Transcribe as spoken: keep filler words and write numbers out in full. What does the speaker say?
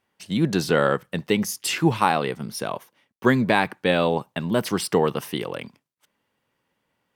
you deserve and thinks too highly of himself. Bring back Bill, and let's restore the feeling.